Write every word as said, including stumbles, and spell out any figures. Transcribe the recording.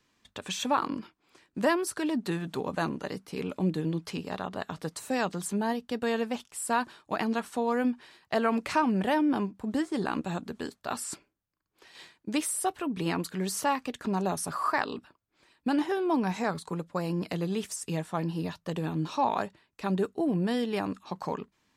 försvann. Vem skulle du då vända dig till om du noterade att ett födelsemärke började växa och ändra form, eller om kamremmen på bilen behövde bytas? Vissa problem skulle du säkert kunna lösa själv. Men hur många högskolepoäng eller livserfarenheter du än har kan du omöjligen ha koll